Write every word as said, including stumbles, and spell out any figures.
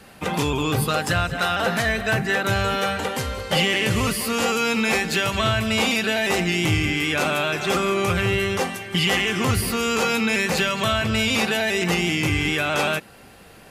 को सजाता है गजरा, ये हुस्न जवानी रही आजो है, ये हुस्न जवानी रही आज।